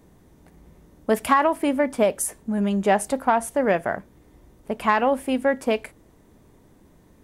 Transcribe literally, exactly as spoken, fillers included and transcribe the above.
With cattle fever ticks looming just across the river, the cattle fever tick